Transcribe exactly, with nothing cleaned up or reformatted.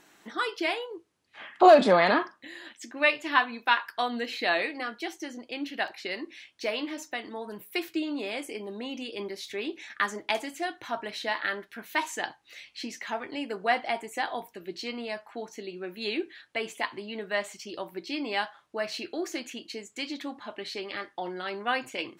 Hi, Jane. Hello, Joanna. It's great to have you back on the show. Now, just as an introduction, Jane has spent more than fifteen years in the media industry as an editor, publisher and professor. She's currently the web editor of the Virginia Quarterly Review, based at the University of Virginia, where she also teaches digital publishing and online writing.